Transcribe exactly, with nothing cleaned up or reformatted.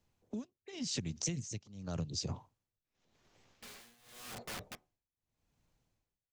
運転手に全責任があるんですよ。